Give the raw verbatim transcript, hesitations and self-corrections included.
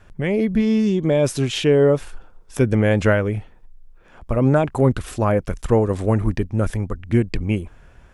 "Maybe, Master Sheriff," said the man dryly, "but I'm not going to fly at the throat of one who did nothing but good to me."